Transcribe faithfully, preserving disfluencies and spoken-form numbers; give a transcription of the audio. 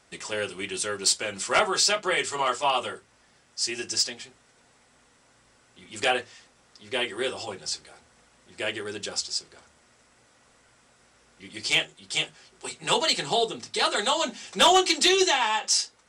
declare that we deserve to spend forever separated from our Father. See the distinction? You, you've got to, you've got to get rid of the holiness of God. You've got to get rid of the justice of God. You, you can't, you can't, wait, nobody can hold them together. No one, no one can do that.